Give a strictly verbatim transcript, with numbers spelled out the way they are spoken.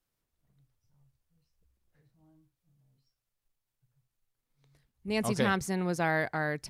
Nancy okay. Thompson was our, our